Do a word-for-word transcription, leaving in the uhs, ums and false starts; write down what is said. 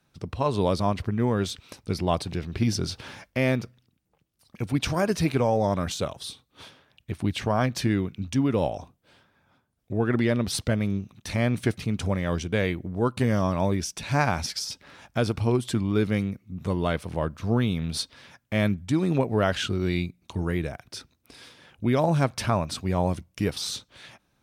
the puzzle. As entrepreneurs, there's lots of different pieces. And if we try to take it all on ourselves, if we try to do it all, we're going to be end up spending ten, fifteen, twenty hours a day working on all these tasks as opposed to living the life of our dreams and doing what we're actually great at. We all have talents. We all have gifts.